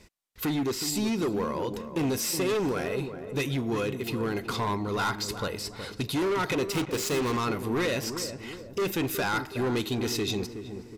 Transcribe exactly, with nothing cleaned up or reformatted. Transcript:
for you to see the world in the same way that you would if you were in a calm, relaxed place. Like, you're not going to take the same amount of risks if, in fact, you're making decisions